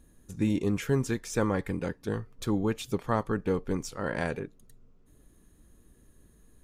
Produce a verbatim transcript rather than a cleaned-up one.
the intrinsic semiconductor to which the proper dopants are added.